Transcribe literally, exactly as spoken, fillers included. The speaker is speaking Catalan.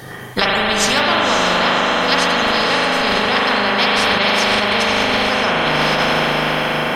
La Comissió Avaluadora té l'estructura que figura en l'annex tres d'aquesta convocatòria.